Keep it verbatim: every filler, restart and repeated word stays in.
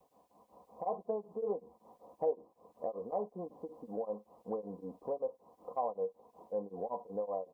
Happy Thanksgiving. Hey, that was nineteen sixty-one when the Plymouth colonists and the Wampanoag